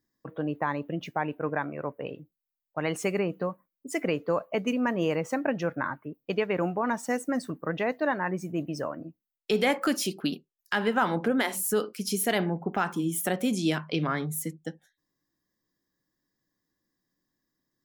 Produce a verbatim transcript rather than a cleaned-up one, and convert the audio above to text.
opportunità nei principali programmi europei. Qual è il segreto? Il segreto è di rimanere sempre aggiornati e di avere un buon assessment sul progetto e l'analisi dei bisogni. Ed eccoci qui. Avevamo promesso che ci saremmo occupati di strategia e mindset.